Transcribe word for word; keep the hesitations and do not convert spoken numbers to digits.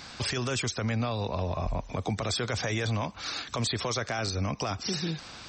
fil de justament el, el, la comparació que feies, no? Com si fos a casa, no? Clar, uh-huh.